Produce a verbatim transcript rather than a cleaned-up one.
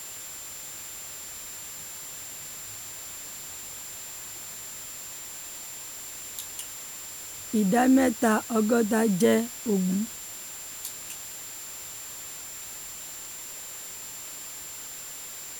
Ìdámẹ́ta ọgọ́ta jẹ́ ogún.